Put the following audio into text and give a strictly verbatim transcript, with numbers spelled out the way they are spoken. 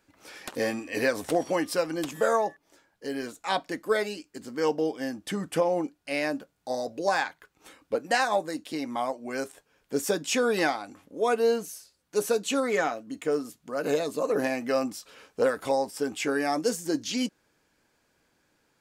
And it has a four point seven inch barrel. It is optic ready. It's available in two-tone and all black. But now they came out with the Centurion. What is the Centurion? Because Brett has other handguns that are called Centurion. This is a G